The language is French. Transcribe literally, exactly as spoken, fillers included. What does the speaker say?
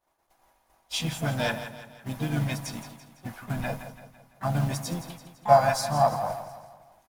Chiffonnet, puis deux domestiques, puis Prunette, un domestique paraissant à droite.